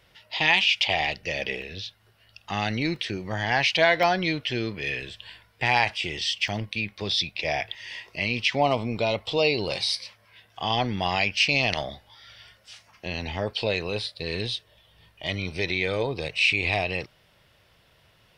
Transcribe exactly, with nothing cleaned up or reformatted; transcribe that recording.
hashtag, that is, on YouTube, or hashtag on YouTube is Patches Chunky Pussycat, and each one of them got a playlist on my channel, and her playlist is any video that she had it